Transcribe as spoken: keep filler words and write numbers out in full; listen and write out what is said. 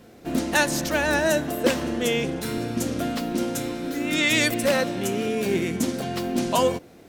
has strengthened me, lifted me. Oh.